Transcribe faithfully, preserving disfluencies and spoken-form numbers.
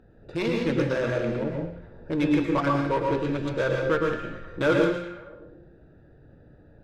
ten can be that anymore, and you can find the coefficient of static friction. Notice